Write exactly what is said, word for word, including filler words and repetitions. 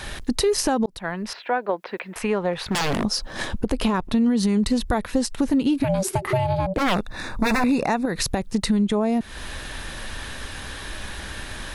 The two subalterns struggled to conceal their smiles, but the captain resumed his breakfast with an eagerness that created a doubt whether he ever expected to enjoy it.